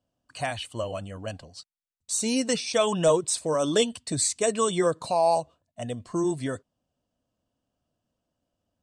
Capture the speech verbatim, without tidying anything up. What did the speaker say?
cash flow on your rentals. See the show notes for a link to schedule your call and improve your